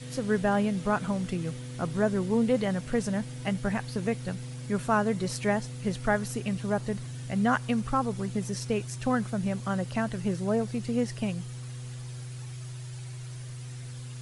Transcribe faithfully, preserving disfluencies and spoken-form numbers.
of rebellion brought home to you, a brother wounded and a prisoner, and perhaps a victim, your father distressed, his privacy interrupted, and not improbably his estates torn from him on account of his loyalty to his king.